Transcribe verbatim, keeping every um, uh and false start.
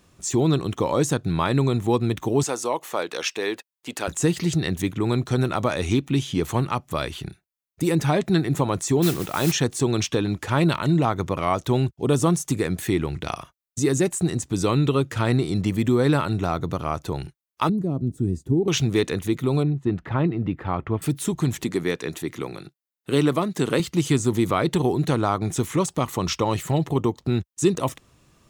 Informationen und geäußerten Meinungen wurden mit großer Sorgfalt erstellt, die tatsächlichen Entwicklungen können aber erheblich hiervon abweichen. Die enthaltenen Informationen und Einschätzungen stellen keine Anlageberatung oder sonstige Empfehlung dar. Sie ersetzen insbesondere keine individuelle Anlageberatung. Angaben zu historischen Wertentwicklungen sind kein Indikator für zukünftige Wertentwicklungen. Relevante rechtliche sowie weitere Unterlagen zu Flossbach von Storch Fondsprodukten sind auf